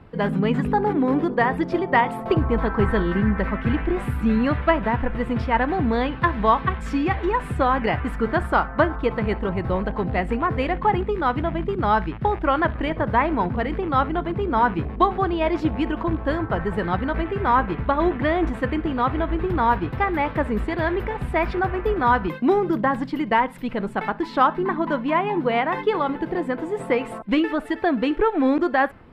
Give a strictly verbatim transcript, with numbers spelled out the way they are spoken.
das Mães está no mundo das utilidades. Tem tanta coisa linda com aquele precinho. Vai dar para presentear a mamãe, a avó, a tia e a sogra. Escuta só, banqueta retrô redonda com pés em madeira, quarenta e nove reais e noventa e nove centavos. Poltrona preta Diamond, quarenta e nove reais e noventa e nove centavos. Bomboniere de vidro com tampa, dezenove reais e noventa e nove centavos. Baú grande, setenta e nove reais e noventa e nove centavos. Canecas em cerâmica, sete reais e noventa e nove centavos. Mundo das utilidades fica no Sapato Shopping, na rodovia Anhanguera, quilômetro trezentos e seis. Vem você também pro mundo das